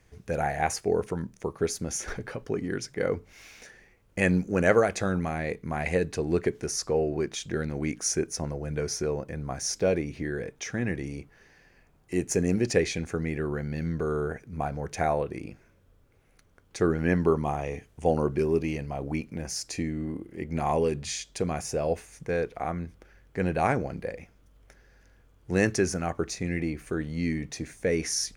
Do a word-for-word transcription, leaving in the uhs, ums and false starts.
that I asked for from for Christmas a couple of years ago. And whenever I turn my my head to look at this skull, which during the week sits on the windowsill in my study here at Trinity, it's an invitation for me to remember my mortality, to remember my vulnerability and my weakness, to acknowledge to myself that I'm going to die one day. Lent is an opportunity for you to face